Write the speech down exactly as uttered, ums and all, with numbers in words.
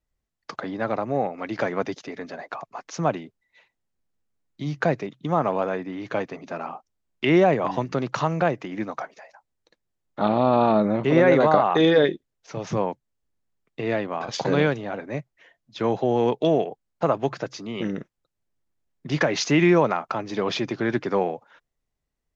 とか言いながらも、まあ、理解はできているんじゃないか。まあ、つまり、言い換えて、今の話題で言い換えてみたら、エーアイ は本当に考えているのかみたいな。ああ、なるほどね。エーアイ なんかは、エーアイ、そうそう、エーアイ は確こかの世に。にあるね、情報をただ僕たちうにん。理解しているような感じで教えてくれるけど、